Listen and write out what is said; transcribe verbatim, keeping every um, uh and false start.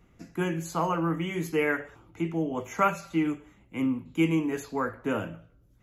good solid reviews there, people will trust you in getting this work done.